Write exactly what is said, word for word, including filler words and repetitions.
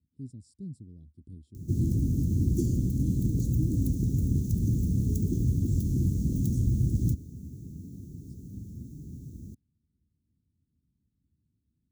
His ostensible occupation